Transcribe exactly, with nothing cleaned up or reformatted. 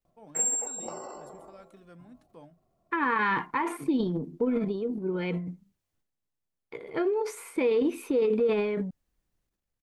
Bom, eu nunca li, mas me falaram que o livro é muito bom. Ah, assim, o livro é. Eu não sei se ele é